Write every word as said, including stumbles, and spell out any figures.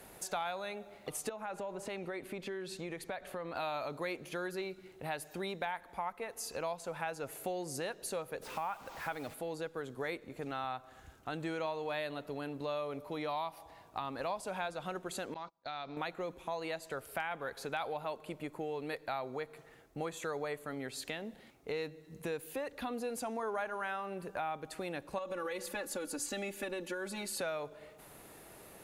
styling. It still has all the same great features you'd expect from a, a great jersey. It has three back pockets. It also has a full zip, so if it's hot, having a full zipper is great. You can uh, undo it all the way and let the wind blow and cool you off. Um, it also has one hundred percent mo uh, micro polyester fabric, so that will help keep you cool and uh, wick moisture away from your skin. It, the fit comes in somewhere right around uh, between a club and a race fit, so it's a semi-fitted jersey. So